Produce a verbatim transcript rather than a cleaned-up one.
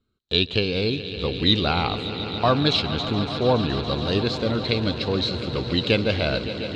aka the We Laugh. Our mission is to inform you of the latest entertainment choices for the weekend ahead.